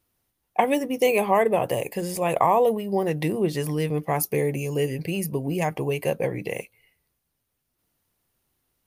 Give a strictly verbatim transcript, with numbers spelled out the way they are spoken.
I really be thinking hard about that because it's like all that we want to do is just live in prosperity and live in peace, but we have to wake up every day.